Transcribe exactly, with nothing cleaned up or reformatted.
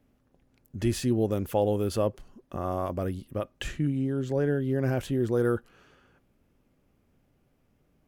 D C will then follow this up uh, about a, about two years later, a year and a half, two years later,